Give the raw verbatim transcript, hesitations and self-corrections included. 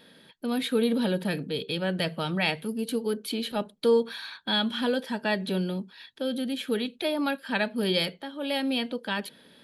তোমার শরীর ভালো থাকবে। এবার দেখো, আমরা এত কিছু করছি সব তো আহ, ভালো থাকার জন্য। তো যদি শরীরটাই আমার খারাপ হয়ে যায় তাহলে আমি এত কাজ